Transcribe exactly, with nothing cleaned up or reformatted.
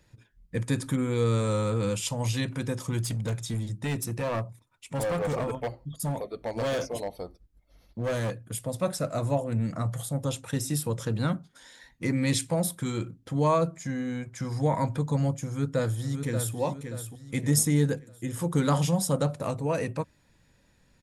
Et peut-être que euh, changer peut-être le type d'activité, et cetera. Je pense Ouais, pas bah que ça avoir un dépend. Ça pourcent- dépend de la ouais, personne en fait. ouais, je pense pas que ça avoir une- un pourcentage précis soit très bien. Et mais je pense que toi, tu, tu vois un peu comment tu veux ta vie qu'elle soit et d'essayer. de- Il faut que l'argent s'adapte à toi et pas